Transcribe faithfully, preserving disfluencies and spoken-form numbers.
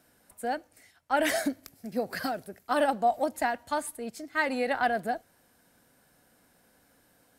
Ara yok artık. Araba, otel, pasta için her yeri aradı.